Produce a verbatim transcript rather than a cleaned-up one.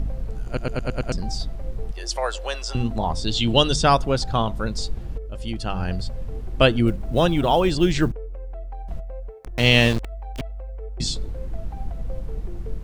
As far as wins and losses, you won the Southwest Conference a few times, but you would one you'd always lose your and